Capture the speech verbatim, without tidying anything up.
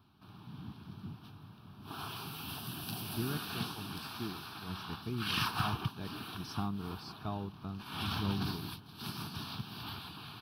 Director of the school was the famous architect Lisandro Scautagnoli.